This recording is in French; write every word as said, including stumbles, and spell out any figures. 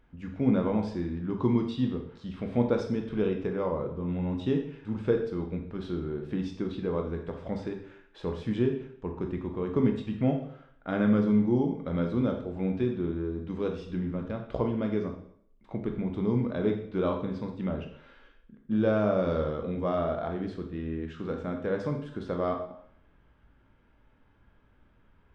Du coup, on a vraiment ces locomotives qui font fantasmer tous les retailers dans le monde entier. D'où le fait qu'on peut se féliciter aussi d'avoir des acteurs français sur le sujet pour le côté Cocorico. Mais typiquement, à Amazon Go, Amazon a pour volonté de, d'ouvrir d'ici deux mille vingt et un trois mille magasins complètement autonomes avec de la reconnaissance d'image. Là, on va arriver sur des choses assez intéressantes puisque ça va